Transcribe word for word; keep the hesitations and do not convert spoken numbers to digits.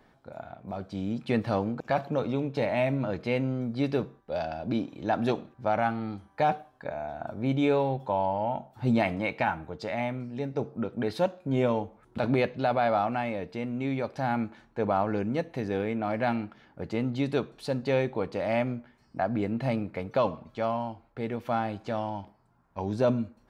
báo chí truyền thống các nội dung trẻ em ở trên YouTube uh, bị lạm dụng và rằng các uh, video có hình ảnh nhạy cảm của trẻ em liên tục được đề xuất nhiều. Đặc biệt là bài báo này ở trên New York Times, tờ báo lớn nhất thế giới, nói rằng ở trên YouTube sân chơi của trẻ em đã biến thành cánh cổng cho pedophile, cho ấu dâm.